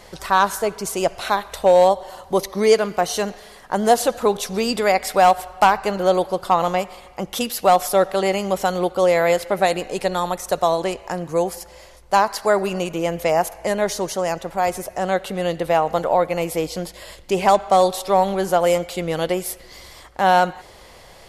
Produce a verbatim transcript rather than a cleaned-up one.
Fantastic to see a packed hall with great ambition, and this approach redirects wealth back into the local economy and keeps wealth circulating within local areas, providing economic stability and growth. That's where we need to invest in our social enterprises, in our community development organisations, to help build strong, resilient communities. Um,